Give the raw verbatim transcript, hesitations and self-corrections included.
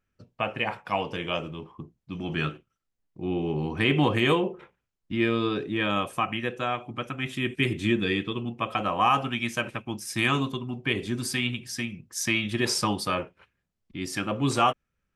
patriarcal, tá ligado? Do, do momento. O rei morreu e, o- e a família tá completamente perdida aí. Todo mundo pra cada lado, ninguém sabe o que tá acontecendo, todo mundo perdido sem, sem, sem direção, sabe? E sendo abusado.